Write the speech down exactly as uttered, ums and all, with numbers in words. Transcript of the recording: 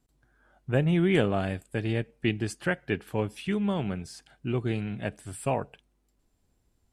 Then he realized that he had been distracted for a few moments looking at the thought.